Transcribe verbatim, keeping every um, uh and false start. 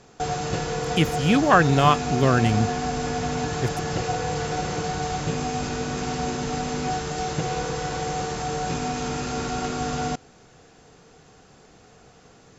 if you are not learning, if